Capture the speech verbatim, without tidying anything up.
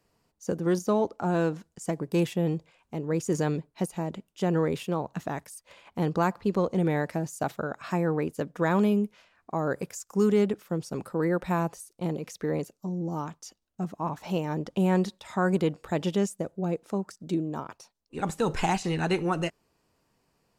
So the result of segregation and racism has had generational effects, and Black people in America suffer higher rates of drowning, are excluded from some career paths, and experience a lot of offhand and targeted prejudice that white folks do not. I'm still passionate. I didn't want that.